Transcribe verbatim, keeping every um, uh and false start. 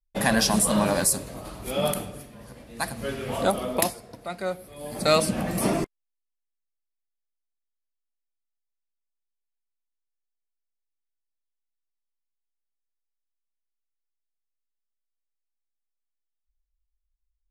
Keine Chance normalerweise. Danke. Ja, passt. Danke. Servus.